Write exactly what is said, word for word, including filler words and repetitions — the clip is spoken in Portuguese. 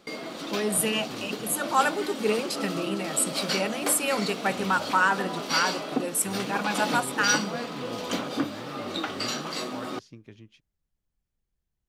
Pois é, é que São Paulo é muito grande também, né? Se tiver, nem sei onde é que vai ter uma quadra de quadra, porque deve ser um lugar mais afastado. Assim que a gente